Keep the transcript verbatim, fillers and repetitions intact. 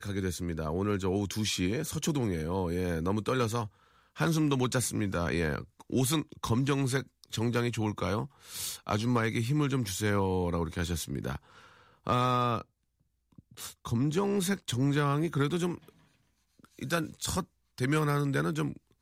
가게 됐습니다. 오늘 저 오후 두 시 서초동이에요. 예, 너무 떨려서 한숨도 못 잤습니다. 예, 옷은 검정색 정장이 좋을까요? 아줌마에게 힘을 좀 주세요라고 이렇게 하셨습니다. 아, 검정색 정장이 그래도 좀 일단 첫 대면하는 데는 좀